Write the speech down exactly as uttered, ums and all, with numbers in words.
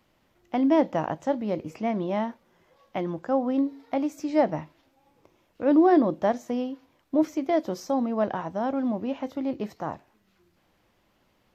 المادة التربية الإسلامية، المكون الاستجابة. عنوان الدرس: مفسدات الصوم والأعذار المبيحة للإفطار.